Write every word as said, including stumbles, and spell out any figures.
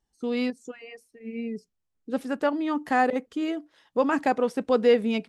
Isso, isso, isso, isso. Já fiz até um minhocário aqui. Vou marcar para você poder vir aqui